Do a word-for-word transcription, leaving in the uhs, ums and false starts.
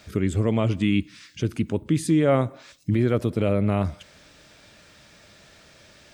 ktorý zhromaždí všetky podpisy a vyzerá to teda na